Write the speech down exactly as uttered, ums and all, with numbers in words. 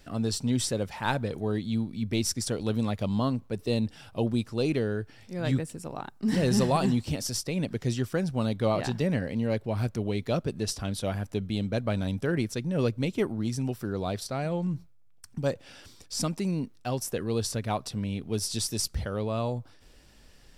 on this new set of habit where you, you basically start living like a monk, but then a week later, you're like, you, this is a lot. Yeah, it's a lot, and you can't sustain it because your friends want to go out yeah. to dinner, and you're like, well, I have to wake up at this time, so I have to be in bed by nine thirty. It's like, no, like make it reasonable for your lifestyle. But something else that really stuck out to me was just this parallel